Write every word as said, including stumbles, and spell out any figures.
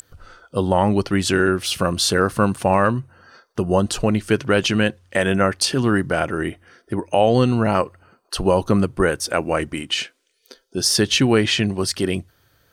along with reserves from Seraphim Farm, the one hundred twenty-fifth Regiment, and an artillery battery. They were all en route to welcome the Brits at White Beach. The situation was getting